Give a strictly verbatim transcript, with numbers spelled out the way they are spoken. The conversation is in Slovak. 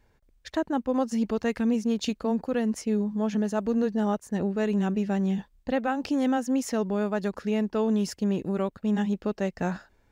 Štátna pomoc s hypotékami zničí konkurenciu, môžeme zabudnúť na lacné úvery na bývanie. Pre banky nemá zmysel bojovať o klientov nízkymi úrokmi na hypotékach.